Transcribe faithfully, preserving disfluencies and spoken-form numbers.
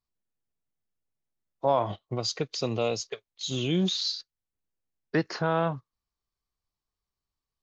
Oh, was gibt's denn da? Es gibt süß, bitter,